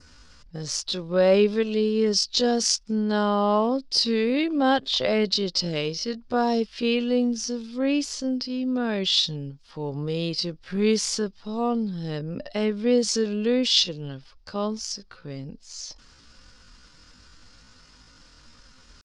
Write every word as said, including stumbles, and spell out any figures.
Mister Waverley is just now too much agitated by feelings of recent emotion for me to press upon him a resolution of consequence.